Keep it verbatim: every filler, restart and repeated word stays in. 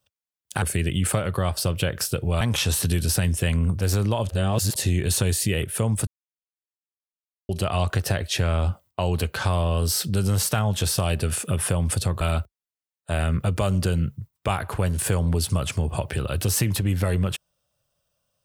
Actually, that you photograph subjects that were anxious to do the same thing. There's a lot of those to associate film for older architecture, older cars, the nostalgia side of, of film photography, um, abundant back when film was much more popular. It does seem to be very much